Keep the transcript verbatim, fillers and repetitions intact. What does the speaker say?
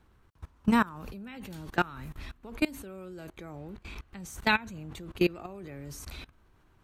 Now, imagine a guy walking through the door and starting to give orders